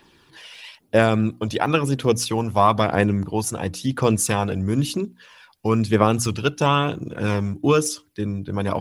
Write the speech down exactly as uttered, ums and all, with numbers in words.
Ähm, und die andere Situation war bei einem großen I T-Konzern in München. Und wir waren zu dritt da, ähm, Urs, den, den man ja auch